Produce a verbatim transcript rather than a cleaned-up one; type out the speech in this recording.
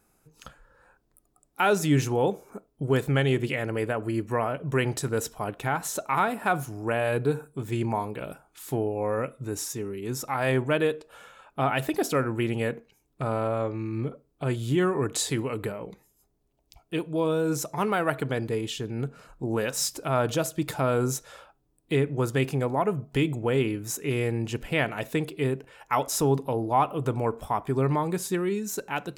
As usual, with many of the anime that we brought, bring to this podcast, I have read the manga for this series. I read it, uh, I think I started reading it um, a year or two ago. It was on my recommendation list uh, just because it was making a lot of big waves in Japan. I think it outsold a lot of the more popular manga series at the